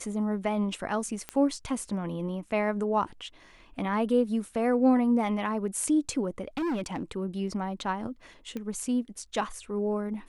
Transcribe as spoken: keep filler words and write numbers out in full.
in revenge for Elsie's forced testimony in the affair of the watch, and I gave you fair warning then that I would see to it that any attempt to abuse my child should receive its just reward.